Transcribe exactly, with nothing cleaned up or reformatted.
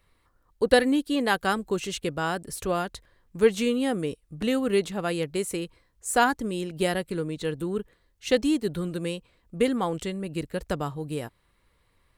اترنے کی ناکام کوشش کے بعد سٹوارٹ ورجینیا میں بلیو رج ہوائی اڈے سے سات میل گیارہ کلومیٹر دور شدید دھند میں بل ماؤنٹین میں گر کر تباہ ہو گیا۔